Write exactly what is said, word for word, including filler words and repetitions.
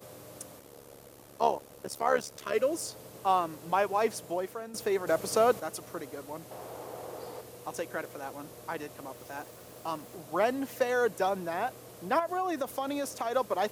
Oh, as far as titles, um, my wife's boyfriend's favorite episode, that's a pretty good one. I'll take credit for that one. I did come up with that. Um, Ren Fair Done That. Not really the funniest title, but I